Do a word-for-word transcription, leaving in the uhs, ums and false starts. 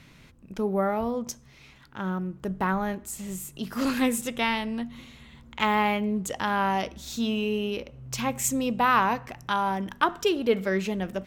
the world. Um, the balance is equalized again. And uh, he texts me back an updated version of the